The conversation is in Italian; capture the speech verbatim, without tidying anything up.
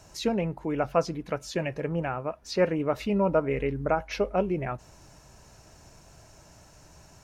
Nella in cui la fase di trazione terminava, si arriva fino ad avere il braccio allineato.